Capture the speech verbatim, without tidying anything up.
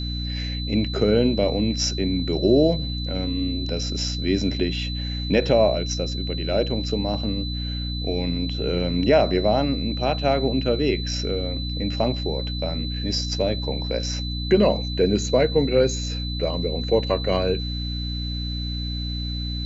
in Köln bei uns im Büro. Ähm, das ist wesentlich netter, als das über die Leitung zu machen. Und ähm, ja, wir waren ein paar Tage unterwegs äh, in Frankfurt beim N I S zwei Kongress. Genau, der N I S zwei Kongress, da haben wir auch einen Vortrag gehalten.